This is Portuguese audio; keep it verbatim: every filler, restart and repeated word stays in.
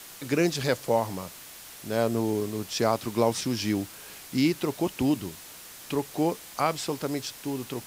grande reforma, né, no, no Teatro Glaucio Gil. E trocou tudo. Trocou absolutamente tudo. Trocou